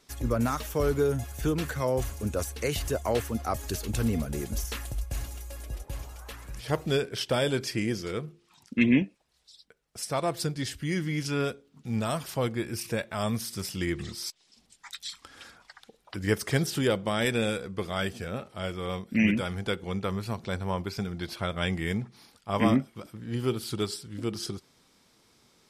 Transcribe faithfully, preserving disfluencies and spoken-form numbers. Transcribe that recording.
Über Nachfolge, Firmenkauf und das echte Auf und Ab des Unternehmerlebens. Ich habe eine steile These. Mhm. Startups sind die Spielwiese, Nachfolge ist der Ernst des Lebens. Jetzt kennst du ja beide Bereiche, also mhm. mit deinem Hintergrund, da müssen wir auch gleich nochmal ein bisschen im Detail reingehen. Aber mhm. wie würdest du das, wie würdest du das